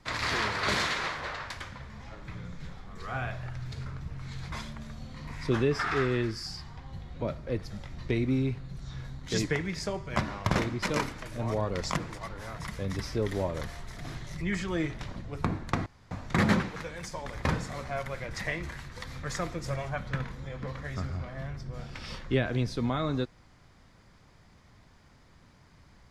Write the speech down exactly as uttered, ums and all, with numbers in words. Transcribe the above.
All right. So this is what? It's baby. Just baby, baby soap and uh, baby soap and, and water. water. Distilled water, yeah. And distilled water. And usually with with an install like this, I would have like a tank or something, so I don't have to you know, go crazy uh-huh. with my hands. But yeah, I mean, so Mylan does.